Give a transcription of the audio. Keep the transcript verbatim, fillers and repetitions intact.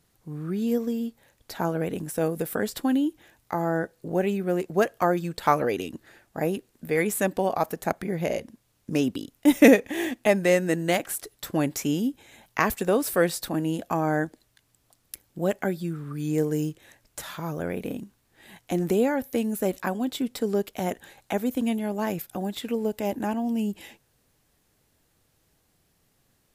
really tolerating. So the first twenty are, what are you really, what are you tolerating, right? Very simple off the top of your head, maybe. And then the next twenty, after those first twenty, are, what are you really tolerating? And there are things that I want you to look at everything in your life. I want you to look at not only